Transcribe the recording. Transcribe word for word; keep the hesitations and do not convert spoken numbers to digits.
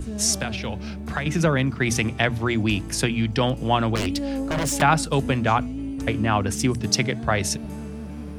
special. Prices are increasing every week, so you don't want to wait. Go to S A S Open dot right now to see what the ticket price is.